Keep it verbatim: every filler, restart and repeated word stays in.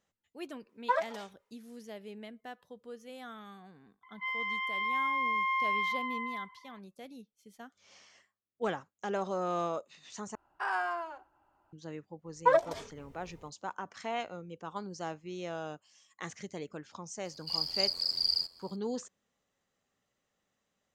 Oui, donc mais alors, il vous avait même pas proposé un un cours d'italien ou tu avais jamais mis un pied en Italie, c'est ça? Voilà, alors, heu, sincèrement nous avait proposé un cours d'italien ou pas, je pense pas. Après, heu, mes parents nous avaient, heu, inscrites à l'école française, donc en fait, pour nous c